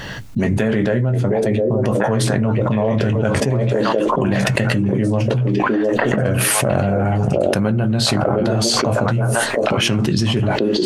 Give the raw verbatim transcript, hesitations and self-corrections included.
متداري دايما، فمحتاج يتنضف كويس لانه بيكون عرضة للبكتيريا والاحتكاك اللي فيه برضه. فأتمنى الناس يبقى عندها الثقافة دي عشان ما تأذيش اللحم.